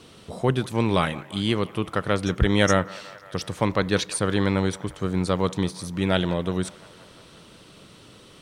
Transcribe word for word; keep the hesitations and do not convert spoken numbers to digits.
уходит в онлайн. И вот тут как раз для примера то, что Фонд поддержки современного искусства «Винзавод» вместе с Биеннале молодого искусства